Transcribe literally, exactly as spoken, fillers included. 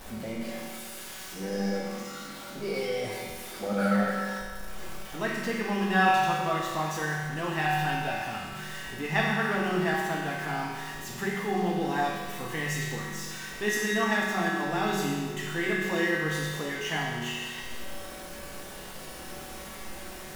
I think. Yeah. Yeah. Whatever. I'd like to take a moment now to talk about our sponsor, know halftime dot com. If you haven't heard about know halftime dot com, it's a pretty cool mobile app for fantasy sports. Basically, Know Halftime allows you to create a player versus player challenge